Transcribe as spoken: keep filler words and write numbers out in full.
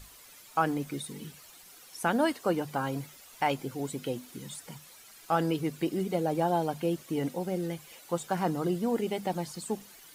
Anni kysyi. Sanoitko jotain? Äiti huusi keittiöstä. Anni hyppi yhdellä jalalla keittiön ovelle, koska hän oli juuri vetämässä suppia.